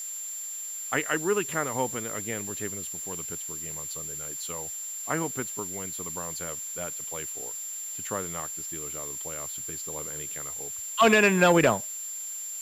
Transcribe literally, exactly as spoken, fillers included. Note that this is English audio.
I, I really kind of hope, and again, we're taping this before the Pittsburgh game on Sunday night, so I hope Pittsburgh wins so the Browns have that to play for, to try to knock the Steelers out of the playoffs if they still have any kind of hope. Oh, no, no, no, no, we don't.